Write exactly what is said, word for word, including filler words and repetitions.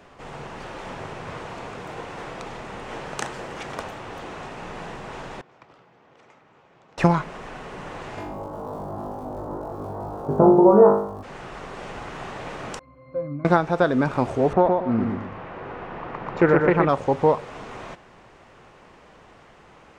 听话。灯不够亮。对，你们看它在里面很活泼，嗯，就是非常的活泼。